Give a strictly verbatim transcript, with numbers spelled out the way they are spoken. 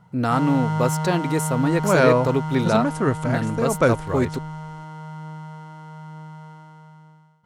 ನಾನು ಬಸ್ ಸ್ಟ್ಯಾಂಡ್ಗೆ ಸಮಯಕ್ಕೆ ಸರಿಯಾಗಿ ತಲುಪಲಿಲ್ಲ. ನನ್ನ ಬಸ್ ತಪ್ಪೋಯ್ತು.